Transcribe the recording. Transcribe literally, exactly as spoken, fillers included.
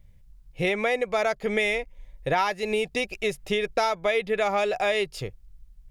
हेमनि बरखमे राजनीतिक स्थिरता बढ़ि रहल अछि।